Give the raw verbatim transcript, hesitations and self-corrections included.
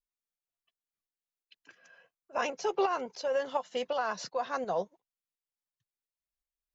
Faint o blant oedd yn hoffi blas gwahanol?